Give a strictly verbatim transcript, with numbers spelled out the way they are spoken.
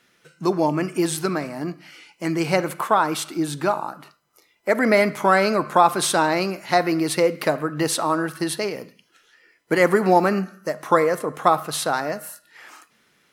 the woman is the man, and the head of Christ is God. Every man praying or prophesying, having his head covered, dishonoreth his head. But every woman that prayeth or prophesieth